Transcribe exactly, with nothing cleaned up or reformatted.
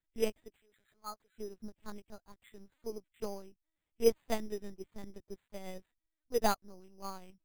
He executed a multitude of mechanical actions full of joy. He ascended and descended the stairs, without knowing why.